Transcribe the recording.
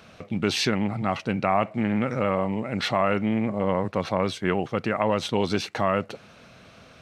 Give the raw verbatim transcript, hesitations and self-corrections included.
ein bisschen nach den Daten äh, entscheiden. Äh, das heißt, wie hoch wird die Arbeitslosigkeit?